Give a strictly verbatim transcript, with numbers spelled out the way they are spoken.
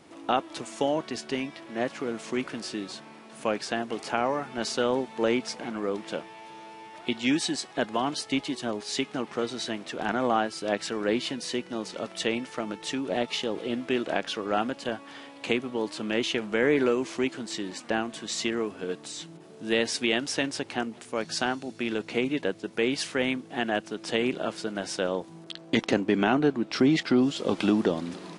up to four distinct natural frequencies, for example tower, nacelle, blades and rotor. It uses advanced digital signal processing to analyze the acceleration signals obtained from a two-axial inbuilt accelerometer capable to measure very low frequencies down to zero hertz. The S V M sensor can, for example, be located at the base frame and at the tail of the nacelle. It can be mounted with three screws or glued on.